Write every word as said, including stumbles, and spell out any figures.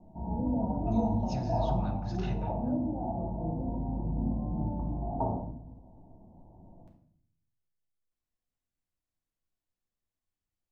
你下次出门不是太难了。